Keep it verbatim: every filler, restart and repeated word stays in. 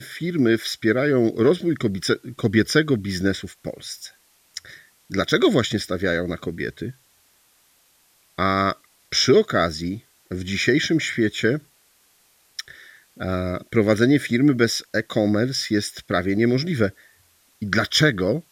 firmy wspierają rozwój kobiecego biznesu w Polsce? Dlaczego właśnie stawiają na kobiety? A przy okazji w dzisiejszym świecie prowadzenie firmy bez e-commerce jest prawie niemożliwe. I dlaczego